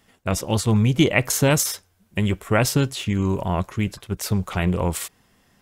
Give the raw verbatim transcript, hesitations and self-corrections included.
There's also MIDI access. When you press it, you are greeted with some kind of